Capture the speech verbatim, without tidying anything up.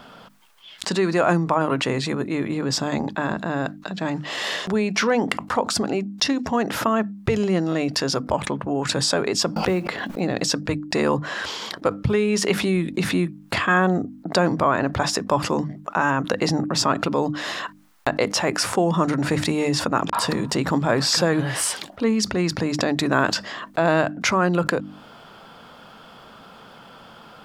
To do with your own biology, as you, you, you were saying, uh, uh, Jane. We drink approximately two point five billion litres of bottled water, so it's a big, you know, it's a big deal. But please, if you if you can, don't buy it in a plastic bottle um, that isn't recyclable. It takes four hundred fifty years for that to decompose. So please, please, please don't do that. Uh, try and look at